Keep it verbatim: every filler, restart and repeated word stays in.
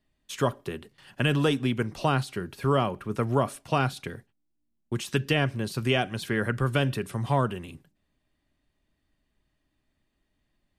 constructed, and had lately been plastered throughout with a rough plaster, which the dampness of the atmosphere had prevented from hardening.